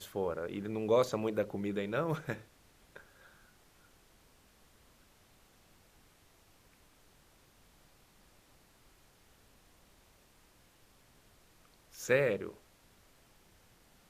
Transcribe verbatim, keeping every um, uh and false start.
fora. Ele não gosta muito da comida aí, não? Sério?